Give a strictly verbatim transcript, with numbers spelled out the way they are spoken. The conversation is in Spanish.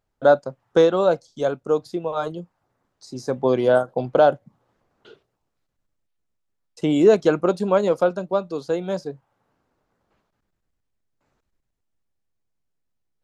barata, pero de aquí al próximo año sí se podría comprar. Sí, de aquí al próximo año, ¿faltan cuántos? ¿Seis meses?